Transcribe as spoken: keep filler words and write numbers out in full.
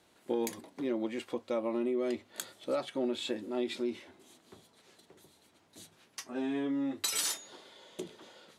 but you know, we'll just put that on anyway. So that's going to sit nicely. Um,